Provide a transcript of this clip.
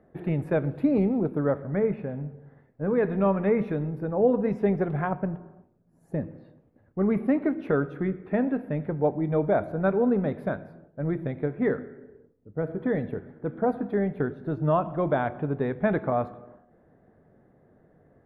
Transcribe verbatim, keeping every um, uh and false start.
fifteen seventeen with the Reformation, and then we had denominations and all of these things that have happened since. When we think of church, we tend to think of what we know best, and that only makes sense. And we think of here, the Presbyterian Church. The Presbyterian Church does not go back to the day of Pentecost.